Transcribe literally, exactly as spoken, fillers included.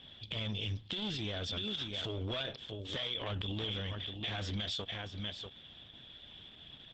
and enthusiasm, enthusiasm for what for they are delivering as a message. As a message.